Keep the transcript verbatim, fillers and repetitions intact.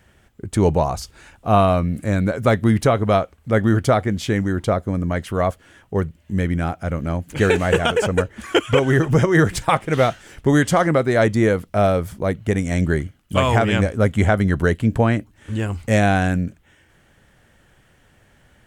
to a boss. Um, and th- like we talk about, like we were talking, Shane, we were talking when the mics were off, or maybe not, I don't know. Gary might have it somewhere. But we were, but we were talking about, but we were talking about the idea of, of like getting angry, like oh, having yeah. that, like you having your breaking point. Yeah. And